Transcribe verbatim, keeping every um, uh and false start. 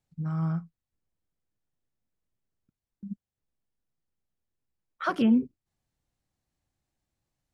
나 하긴